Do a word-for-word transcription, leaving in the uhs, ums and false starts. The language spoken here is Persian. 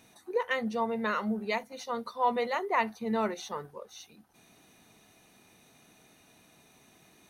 طول انجام مأموریتشان کاملا در کنارشان باشید.